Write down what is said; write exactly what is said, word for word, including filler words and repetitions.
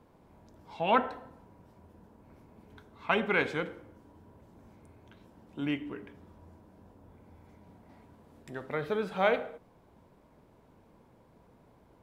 hot, high pressure, liquid. Your pressure is high,